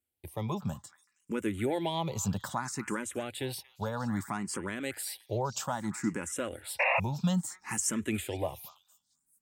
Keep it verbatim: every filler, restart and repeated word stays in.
from movement. Whether your mom is into classic dress watches, rare and refined ceramics, or tried and true bestsellers, Movement has something she'll love.